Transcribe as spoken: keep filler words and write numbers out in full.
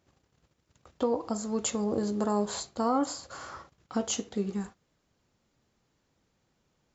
кто озвучивал из brawl stars а четыре